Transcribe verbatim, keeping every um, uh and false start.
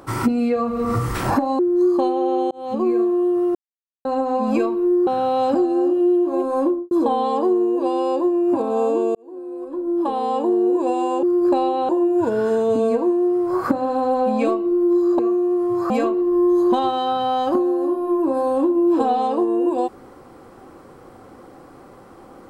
yo, ho, ho, yo, yo, ho, ho, ho, ho, ho, yo, yo, yo, ho, ho,